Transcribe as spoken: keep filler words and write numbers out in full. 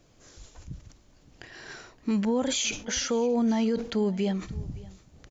борщ шоу на ютубе